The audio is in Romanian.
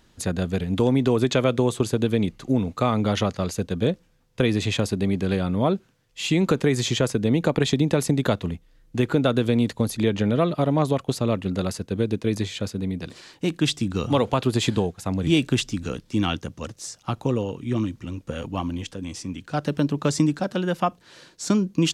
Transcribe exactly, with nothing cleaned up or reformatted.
de avere. În două mii douăzeci avea două surse de venit. Unu, ca angajat al S T B, treizeci și șase de mii de lei anual, și încă treizeci și șase de mii ca președinte al sindicatului. De când a devenit consilier general, a rămas doar cu salariul de la S T B de treizeci și șase de mii de lei. Ei câștigă. Mă rog, patruzeci și doi, că s-a mărit. Ei câștigă din alte părți. Acolo eu nu-i plâng pe oamenii ăștia din sindicate, pentru că sindicatele, de fapt, sunt niște